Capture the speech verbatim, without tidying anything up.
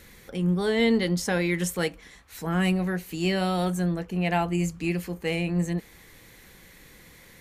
England, and so you're just like flying over fields and looking at all these beautiful things, and